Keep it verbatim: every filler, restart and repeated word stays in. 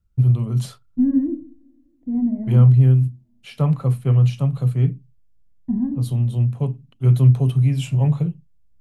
wenn du willst. Mhm. Gerne, Wir ja. haben hier einen Stammcafé, wir haben ein Stammcafé. Aha. Das ist so ein, so ein Port, gehört so einem portugiesischen Onkel.